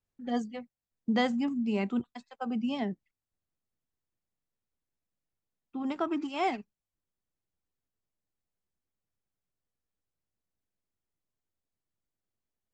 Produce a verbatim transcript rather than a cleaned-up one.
दस गिफ्ट दस गिफ्ट दिए हैं, तूने आज तक कभी दिए हैं? तूने कभी दिए हैं?